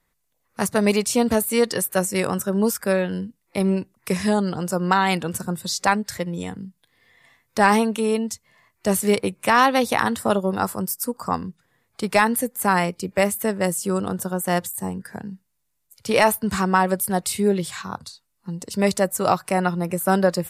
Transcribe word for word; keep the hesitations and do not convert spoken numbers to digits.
Was beim Meditieren passiert, ist, dass wir unsere Muskeln im Gehirn, unser Mind, unseren Verstand trainieren. Dahingehend, dass wir, egal welche Anforderungen auf uns zukommen, die ganze Zeit die beste Version unserer selbst sein können. Die ersten paar Mal wird's natürlich hart. Und ich möchte dazu auch gerne noch eine gesonderte